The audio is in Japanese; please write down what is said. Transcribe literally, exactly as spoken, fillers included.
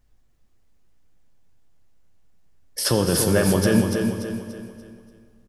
そうですね。もう全然、